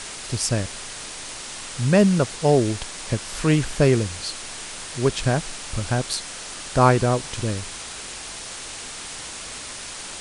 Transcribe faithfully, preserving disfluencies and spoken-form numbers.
to say, men of old had three failings, which have, perhaps, died out today.